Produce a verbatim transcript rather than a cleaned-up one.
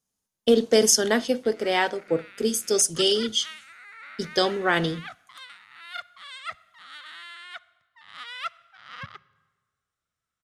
El personaje fue creado por Christos Gage y Tom Raney.